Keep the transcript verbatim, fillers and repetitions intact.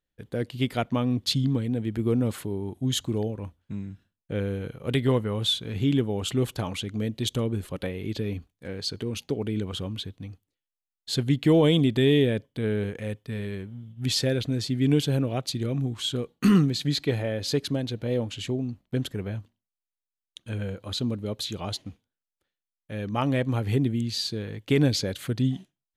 der gik ikke ret mange timer, inden vi begyndte at få udskudt ordre. Mm. Øh, og det gjorde vi også. Hele vores lufthavnssegment, det stoppede fra dag et af. Øh, så det var en stor del af vores omsætning. Så vi gjorde egentlig det, at, øh, at øh, vi satte os ned og sige, vi er nødt til at have noget rettidigt omhus. Så hvis vi skal have seks mand tilbage i organisationen, hvem skal det være? Øh, og så måtte vi opsige resten. Øh, mange af dem har vi heldigvis øh, genansat, fordi